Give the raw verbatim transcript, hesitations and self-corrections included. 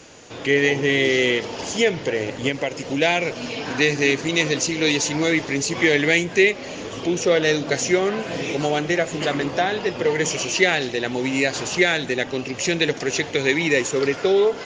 que desde siempre, y en particular desde fines del siglo diecinueve y principio del veinte, puso a la educación como bandera fundamental del progreso social, de la movilidad social, de la construcción de los proyectos de vida y sobre todo